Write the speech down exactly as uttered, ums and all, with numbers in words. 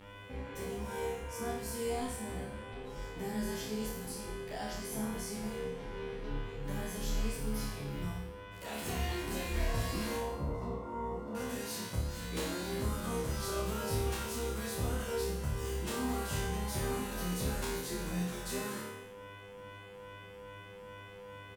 Понимаю, с нами все ясно, да? Да, разошлись пути, каждый сам по себе. Да, разошлись пути, но когда я тебя больше, я не могу соблазниться без памяти. Но очень тянет и тянет тебя, тянет.